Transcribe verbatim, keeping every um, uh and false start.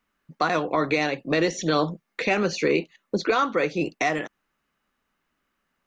bioorganic medicinal chemistry was groundbreaking at an